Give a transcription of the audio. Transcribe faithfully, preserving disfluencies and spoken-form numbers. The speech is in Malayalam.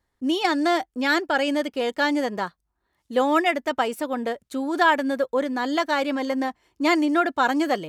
നീ അന്ന് ഞാൻ പറയുന്നത് കേൾക്കാഞ്ഞതെന്താ? ലോൺ എടുത്ത പൈസ കൊണ്ട് ചൂതാടുന്നത് ഒരു നല്ല കാര്യമല്ലെന്ന് ഞാൻ നിന്നോട് പറഞ്ഞതല്ലേ.